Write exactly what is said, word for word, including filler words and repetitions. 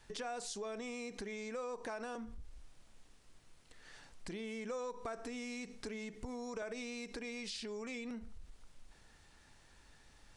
Jaswani Trilokanam Trilokpati Tripurari Trishulin